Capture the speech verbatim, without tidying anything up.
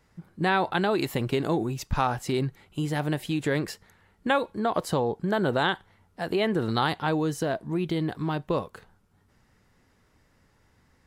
Now, I know what you're thinking. Oh, he's partying. He's having a few drinks. No, not at all. None of that. At the end of the night, I was uh, reading my book.